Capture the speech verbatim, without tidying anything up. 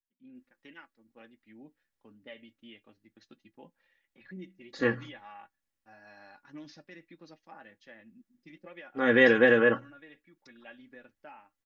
incatenato ancora di più con debiti e cose di questo tipo, e quindi ti Sì. ritrovi a, eh, a non sapere più cosa fare, cioè ti ritrovi a, No, è a- vero, è vero, è a vero. non avere più quella libertà